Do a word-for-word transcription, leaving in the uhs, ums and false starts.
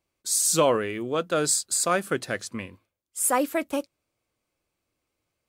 Sorry, what does ciphertext mean? Ciphertext